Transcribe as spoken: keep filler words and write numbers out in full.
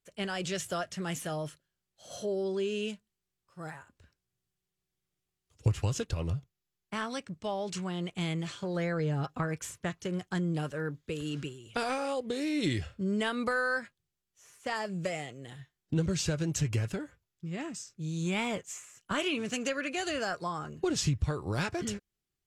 And I just thought to myself, holy crap. What was it, Donna? Alec Baldwin and Hilaria are expecting another baby. I'll be. Number seven. Number seven together? Yes. Yes. I didn't even think they were together that long. What is he, part rabbit?